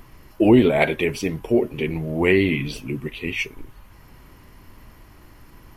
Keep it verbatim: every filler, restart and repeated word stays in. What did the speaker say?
Oil additives important in Wei's lubrication.